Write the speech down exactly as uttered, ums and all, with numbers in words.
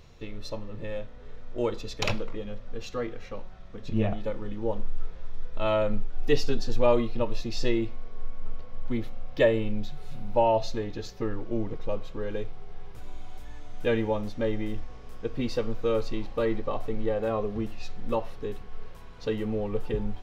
be with some of them here, or it's just going to end up being a, a straighter shot, which again yeah. you don't really want. Um, distance as well, you can obviously see we've gained vastly just through all the clubs really. The only ones maybe the P seven thirties bladed, but I think yeah they are the weakest lofted, so you're more looking